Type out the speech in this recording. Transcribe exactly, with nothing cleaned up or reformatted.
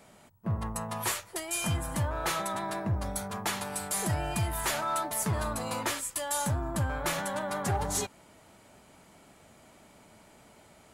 Please don't, please don't tell me to stop.